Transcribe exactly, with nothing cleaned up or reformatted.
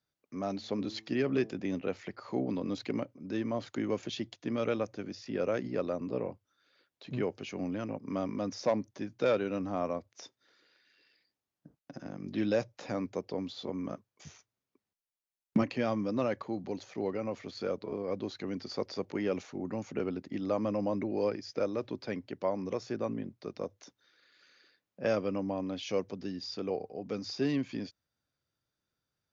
Men som du skrev lite i din reflektion då, nu ska man, det är, man ska ju vara försiktig med att relativisera elände då, tycker mm. jag personligen då. Men, men samtidigt är det ju den här att eh, det är ju lätt hänt att de som, man kan ju använda den här koboltfrågan då för att säga att då, då ska vi inte satsa på elfordon för det är väldigt illa. Men om man då istället då tänker på andra sidan myntet att även om man kör på diesel och, och bensin finns